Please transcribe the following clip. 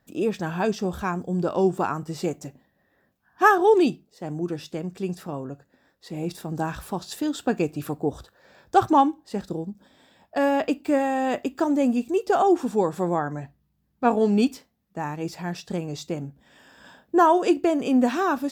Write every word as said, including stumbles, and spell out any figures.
die eerst naar huis zou gaan om de oven aan te zetten. Ha, Ronnie, zijn moeders stem klinkt vrolijk. Ze heeft vandaag vast veel spaghetti verkocht. Dag mam, zegt Ron. Uh, ik, uh, ik kan denk ik niet de oven voor verwarmen. Waarom niet? Daar is haar strenge stem. Nou, ik ben in de haven